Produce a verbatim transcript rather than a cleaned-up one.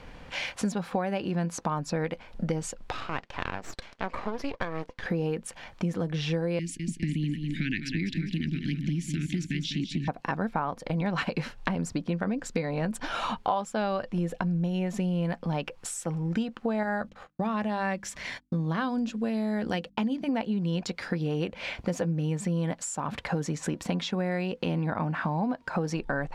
since before they even sponsored this podcast. Now, Cozy Earth creates these luxurious bedding products. We are talking about like the softest bed sheets you have ever felt in your life. I'm speaking from experience. Also, these amazing like sleepwear products, loungewear, like anything that you need to create this amazing, soft, cozy sleep sanctuary in your own home. Cozy Earth